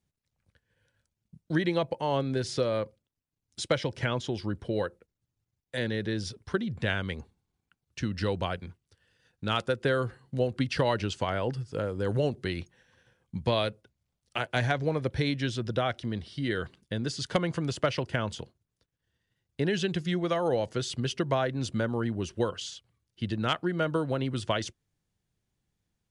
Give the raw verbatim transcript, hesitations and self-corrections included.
reading up on this uh, special counsel's report, and it is pretty damning to Joe Biden. Not that there won't be charges filed. Uh, there won't be. But I, I have one of the pages of the document here, and this is coming from the special counsel. In his interview with our office, Mister Biden's memory was worse. He did not remember when he was vice